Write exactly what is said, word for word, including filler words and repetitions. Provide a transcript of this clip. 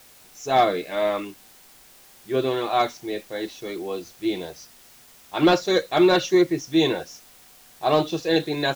Sorry, um, you're the one who asked me if I sure it was Venus. I'm not sure. I'm not sure if it's Venus. I don't trust anything that